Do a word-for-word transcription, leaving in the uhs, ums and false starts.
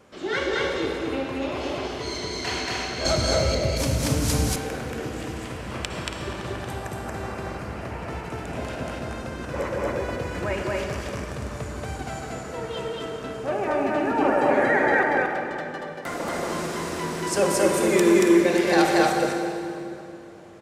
So, so for you, you're gonna have, have to